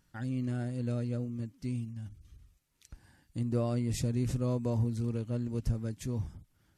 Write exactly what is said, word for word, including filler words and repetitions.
عینا الی یوم الدین. این دعای شریف را با حضور قلب و توجه